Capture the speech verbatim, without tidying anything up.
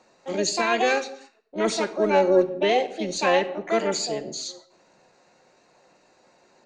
Rissaga no s'ha conegut bé fins a èpoques recents.